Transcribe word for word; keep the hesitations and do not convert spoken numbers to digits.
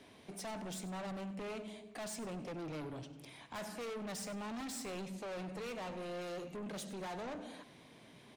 aproximadamente casi veinte mil euros. Hace unas semanas se hizo entrega de, de un respirador